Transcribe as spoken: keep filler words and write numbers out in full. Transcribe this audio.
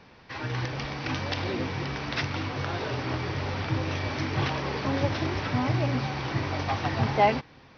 Ang